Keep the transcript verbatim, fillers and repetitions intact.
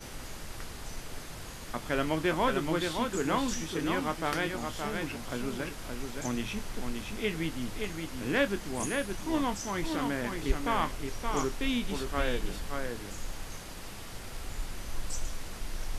Après la mort d'Hérode, voici que l'ange du Seigneur apparaît à Joseph en Égypte et lui dit, lève-toi, prends l'enfant et sa mère et pars pour le pays d'Israël.